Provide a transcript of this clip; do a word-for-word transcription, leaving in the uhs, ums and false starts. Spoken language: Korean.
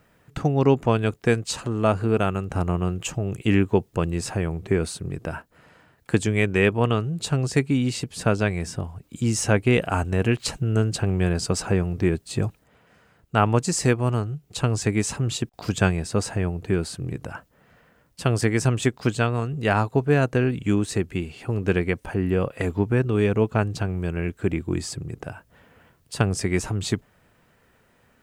통으로 번역된 찰라흐라는 단어는 총 일곱 번이 사용되었습니다. 그 중에 네 번은 창세기 이십사 장에서 이삭의 아내를 찾는 장면에서 사용되었지요. 나머지 세 번은 창세기 삼십구 장에서 사용되었습니다. 창세기 삼십구 장은 야곱의 아들 요셉이 형들에게 팔려 애굽의 노예로 간 장면을 그리고 있습니다. 창세기 삼십